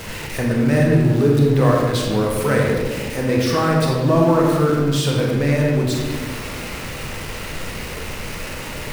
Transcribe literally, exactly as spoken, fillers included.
And the men who lived in darkness were afraid, and they tried to lower a curtain so that man would